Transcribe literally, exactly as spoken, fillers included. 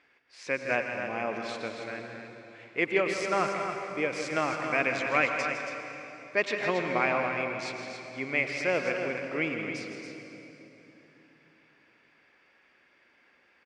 said that mildest of men. If you're snark, be a snark, that is right. Fetch it home by all means, you may serve it with greens.